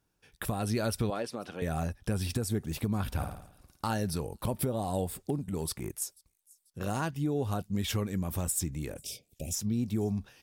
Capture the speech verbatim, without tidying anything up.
Quasi als Beweismaterial, dass ich das wirklich gemacht habe. Also, Kopfhörer auf und los geht's. Radio hat mich schon immer fasziniert. Das Medium,